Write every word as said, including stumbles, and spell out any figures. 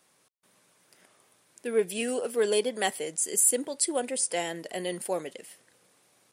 The review of related methods is simple to understand and informative.